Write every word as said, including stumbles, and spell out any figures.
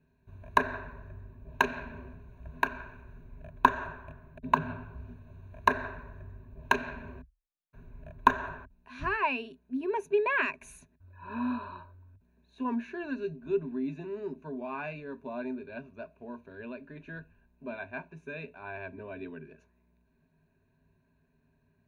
Hi, you must be Max. So I'm sure there's a good reason for why you're applauding the death of that poor fairy-like creature, but I have to say, I have no idea what it is.